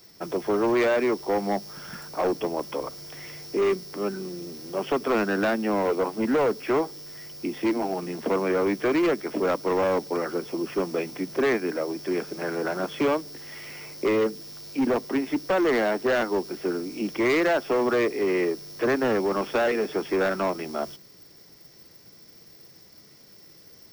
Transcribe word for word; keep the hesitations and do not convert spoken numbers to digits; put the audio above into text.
tanto ferroviario como automotor. Eh, nosotros en el año dos mil ocho hicimos un informe de auditoría que fue aprobado por la resolución veintitrés de la Auditoría General de la Nación, eh, y los principales hallazgos que se, y que era sobre eh, Trenes de Buenos Aires, Sociedad Anónima.